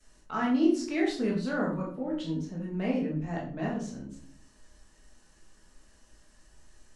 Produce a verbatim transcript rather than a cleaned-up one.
I need scarcely observe what fortunes have been made in patent medicines.